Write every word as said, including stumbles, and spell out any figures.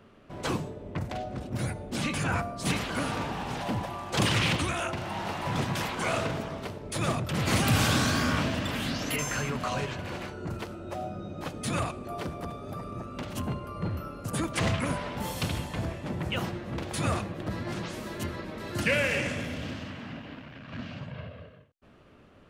限界を超える。よっ。ゲーム。